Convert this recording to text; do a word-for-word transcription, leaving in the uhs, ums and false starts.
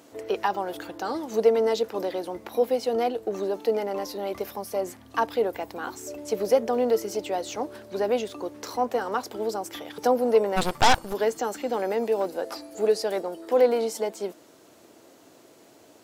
et avant le scrutin, vous déménagez pour des raisons professionnelles ou vous obtenez la nationalité française après le quatre mars. Si vous êtes dans l'une de ces situations, vous avez jusqu'au trente et un mars pour vous inscrire. Tant que vous ne déménagez pas, vous restez inscrit dans le même bureau de vote. Vous le serez donc pour les législatives